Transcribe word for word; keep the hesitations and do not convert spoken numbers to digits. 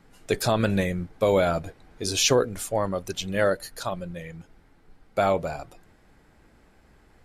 The common name "boab" is a shortened form of the generic common name "baobab".